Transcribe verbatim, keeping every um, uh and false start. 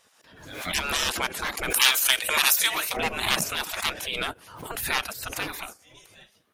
Im Nachmittag nimmt Alfred immer das übrig gebliebene Essen auf die Kantine und fährt es zur Tafel.